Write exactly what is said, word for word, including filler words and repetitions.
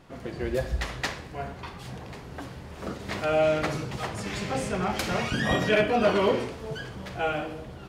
Ok, tu veux dire? Ouais. Euh, je sais pas si ça marche, ça. Alors, je vais répondre à voix haute. Euh,